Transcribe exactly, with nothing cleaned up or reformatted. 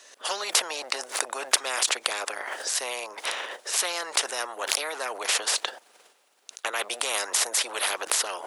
Only to me did the good master gather, saying, Say unto them whate'er thou wishest. And I began, since he would have it so.